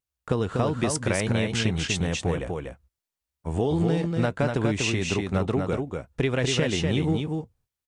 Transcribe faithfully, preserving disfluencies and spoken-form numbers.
колыхал бескрайнее пшеничное поле. Волны, накатывающие друг на друга, превращали Ниву